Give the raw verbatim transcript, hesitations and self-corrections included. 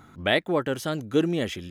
बॅकवॉटर्सांत गरमी आशिल्ली.